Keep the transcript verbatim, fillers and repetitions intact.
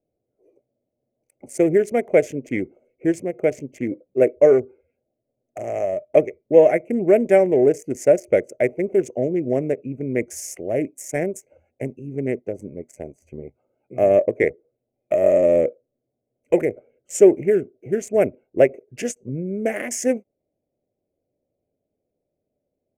So here's my question to you. Here's my question to you. Like, or uh, okay, well, I can run down the list of suspects. I think there's only one that even makes slight sense, and even it doesn't make sense to me. Uh, okay. Uh, okay. So here, here's one. Like, just massive